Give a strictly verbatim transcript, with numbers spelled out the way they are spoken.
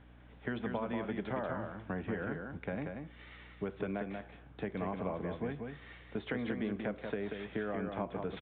Here's the Here's body the body of the guitar, of the guitar right, right here, okay, okay. with the, the neck, neck taken, taken off it, obviously. obviously. The strings, the strings are being kept, kept safe here on top of this